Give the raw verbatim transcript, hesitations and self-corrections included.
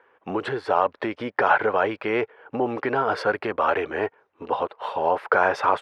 مجھے ضابطے کی کارروائی کے ممکنہ اثر کے بارے میں بہت خوف کا احساس